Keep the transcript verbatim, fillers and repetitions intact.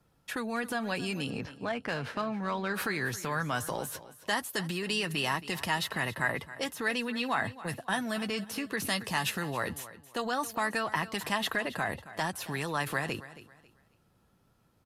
Rewards on what you need, like a foam roller for your sore muscles. That's the beauty of the Active Cash credit card. It's ready when you are, with unlimited two percent cash rewards. The Wells Fargo Active Cash credit card. That's real life ready.